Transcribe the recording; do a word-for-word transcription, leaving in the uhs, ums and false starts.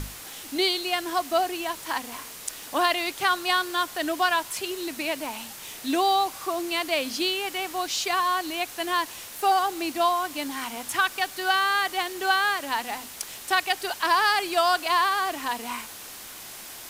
nyligen har börjat, Herre. Och Herre, hur kan vi annat än att bara tillbe dig, lovsjunga dig, ge dig vår kärlek den här förmiddagen, Herre. Tack att du är den du är, Herre. Tack att du är, jag är, Herre.